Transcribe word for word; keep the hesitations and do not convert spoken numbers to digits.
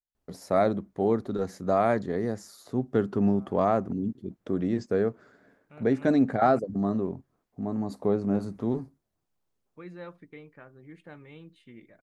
aniversário do porto da cidade, aí é super tumultuado, muito turista. Aí eu acabei ficando Uhum. em casa, arrumando, arrumando umas coisas mesmo, e tu? Pois é, eu fiquei em casa justamente.